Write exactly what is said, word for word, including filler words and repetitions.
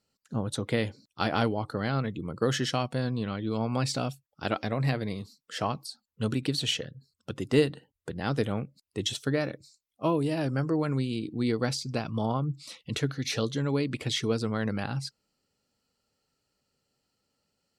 Oh, it's okay. I, I walk around, I do my grocery shopping, you know, I do all my stuff. I don't I don't have any shots. Nobody gives a shit. But they did. But now they don't. They just forget it. Oh yeah, remember when we, we arrested that mom and took her children away because she wasn't wearing a mask?